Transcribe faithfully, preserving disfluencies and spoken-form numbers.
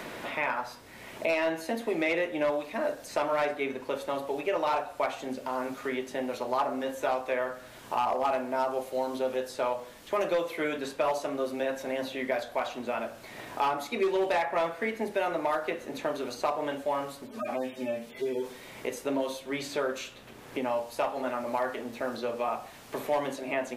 past. And since we made it, you know, we kind of summarized, gave you the Cliff's Notes, but we get a lot of questions on creatine. There's a lot of myths out there, uh, a lot of novel forms of it. So just want to go through, dispel some of those myths, and answer you guys' questions on it. Um, just to give you a little background, creatine's been on the market in terms of a supplement form since nineteen ninety-two. It's the most researched, you know, supplement on the market in terms of uh, performance-enhancing